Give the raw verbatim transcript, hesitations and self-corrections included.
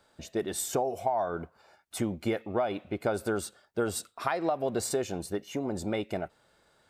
that is so hard to get right, because there's there's high level decisions that humans make in a